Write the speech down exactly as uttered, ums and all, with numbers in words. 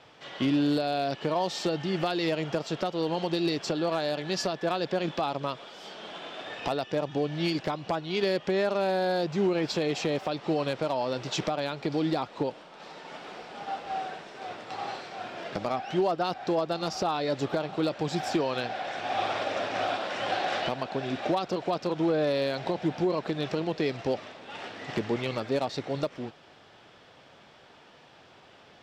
Il cross di Valeri intercettato dall'uomo del Lecce, allora è rimessa laterale per il Parma. Palla per Bogni, il campanile per eh, Djuric, esce Falcone però ad anticipare anche Vogliacco. Sembrerà più adatto ad Anassai a giocare in quella posizione. Parma con il quattro quattro due ancora più puro che nel primo tempo, perché Bogni è una vera seconda punta.